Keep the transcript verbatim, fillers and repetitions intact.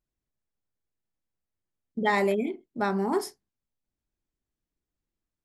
Dale, vamos.